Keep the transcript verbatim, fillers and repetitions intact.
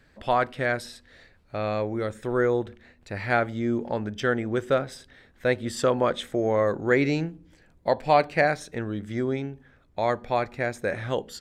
podcasts. Uh, we are thrilled to have you on the journey with us. Thank you so much for rating our podcast and reviewing our podcast. That helps